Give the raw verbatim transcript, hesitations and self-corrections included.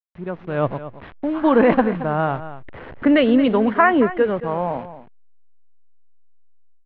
드렸어요. 홍보를 해야 된다. 근데 이미 너무 사랑이 느껴져서